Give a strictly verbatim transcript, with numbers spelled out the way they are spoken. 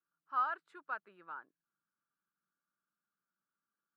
ہار چھُ پتہٕ یِوان۔